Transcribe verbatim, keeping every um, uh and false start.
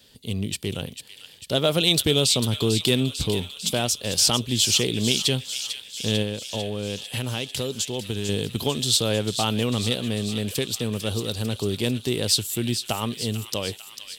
en ny spiller ind. Der er i hvert fald en spiller, som har gået igen på tværs af samtlige sociale medier, øh, og øh, han har ikke krævet den store begrundelse, så jeg vil bare nævne ham her med en, med en fællesnævner, der hedder, at han har gået igen. Det er selvfølgelig Dharm Ndoi.